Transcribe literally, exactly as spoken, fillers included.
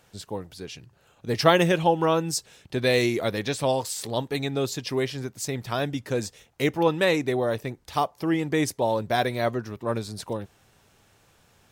in scoring position? Are they trying to hit home runs? Do they are they just all slumping in those situations at the same time? Because April and May, they were, I think, top three in baseball in batting average with runners in scoring.